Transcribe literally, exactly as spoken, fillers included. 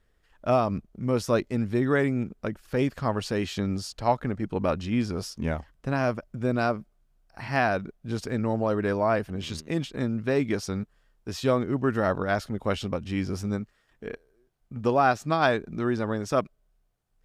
um, most like invigorating like faith conversations, talking to people about Jesus. Yeah. Than I've than I've had just in normal everyday life, and it's just in, in Vegas, and this young Uber driver asking me questions about Jesus, and then the last night, the reason I bring this up,